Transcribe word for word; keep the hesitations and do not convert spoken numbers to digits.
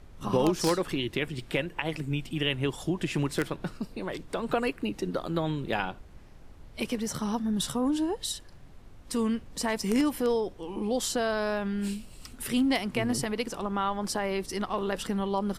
God. boos worden of geïrriteerd. Want je kent eigenlijk niet iedereen heel goed. Dus je moet een soort van... ja, maar dan kan ik niet. En dan, dan ja. Ik heb dit gehad met mijn schoonzus. Toen, zij heeft heel veel losse um, vrienden en kennissen mm-hmm. en weet ik het allemaal. Want zij heeft in allerlei verschillende landen